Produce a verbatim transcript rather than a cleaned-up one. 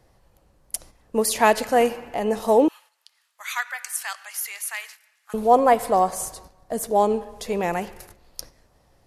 Most tragically, in the home, where heartbreak is felt by suicide, and one life lost is one too many.